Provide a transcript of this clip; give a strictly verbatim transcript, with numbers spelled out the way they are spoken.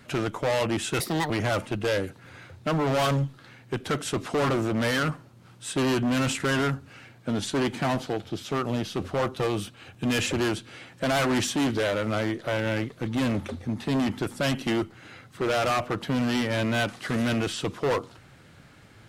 to the quality system that we have today. Number one, it took support of the mayor, city administrator, and the city council to certainly support those initiatives, and I received that, and I, I again continue to thank you for that opportunity and that tremendous support.